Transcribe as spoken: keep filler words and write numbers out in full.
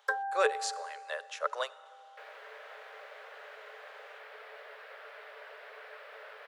Good, exclaimed Ned, chuckling.